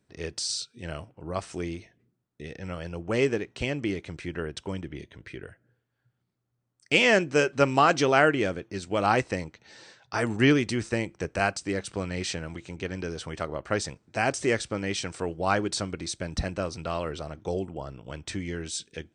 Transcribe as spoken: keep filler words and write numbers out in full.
it's, you know, roughly, you know, in a way that it can be a computer, it's going to be a computer. And the, the modularity of it is what I think. I really do think that that's the explanation, and we can get into this when we talk about pricing. That's the explanation for why would somebody spend ten thousand dollars on a gold one when two years